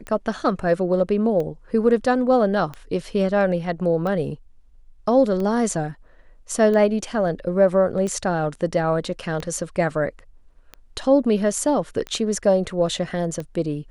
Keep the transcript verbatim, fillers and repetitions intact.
got the hump over Willoughby Mall, who would have done well enough if he had only had more money. Old Eliza, so Lady Tallant irreverently styled the Dowager Countess of Gaverick, told me herself that she was going to wash her hands of Biddy